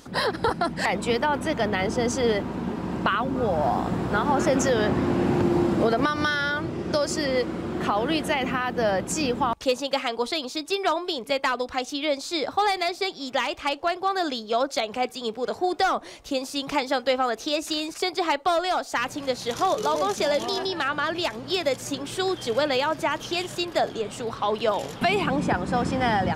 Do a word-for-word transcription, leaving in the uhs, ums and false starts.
感觉到这个男生是把我，然后甚至我的妈妈都是考虑在他的计划。天心跟韩国摄影师金荣敏在大陆拍戏认识，后来男生以来台观光的理由展开进一步的互动。天心看上对方的贴心，甚至还爆料杀青的时候，老公写了密密麻麻两页的情书，只为了要加天心的脸书好友。非常享受现在的两。